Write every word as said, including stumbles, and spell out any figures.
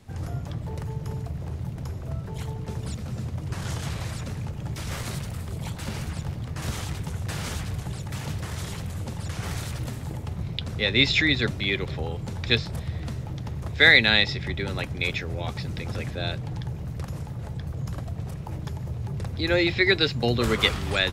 Yeah, these trees are beautiful. Just very nice if you're doing like nature walks and things like that. You know, you figured this boulder would get wet